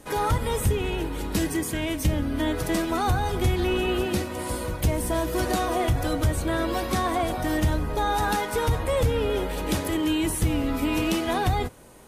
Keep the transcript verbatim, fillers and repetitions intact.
कौन सी तुझसे जन्नत मांग ली, कैसा खुदा है तू बस नाम का है तू रब्बा जो तेरी इतनी सी भी ना।